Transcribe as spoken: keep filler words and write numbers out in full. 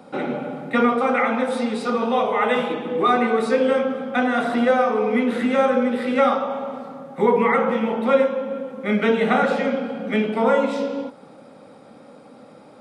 كما قال عن نفسه صلى الله عليه وآله وسلم: أنا خيار من خيار من خيار. هو ابن عبد المطلب من بني هاشم من قريش،